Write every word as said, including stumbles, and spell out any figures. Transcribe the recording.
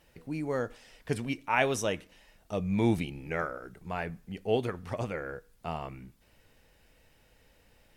We were, because we, I was like a movie nerd. My older brother, um,